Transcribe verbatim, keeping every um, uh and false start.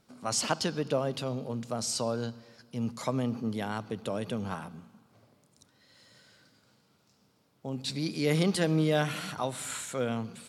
was hatte Bedeutung und was soll im kommenden Jahr Bedeutung haben. Und wie ihr hinter mir auf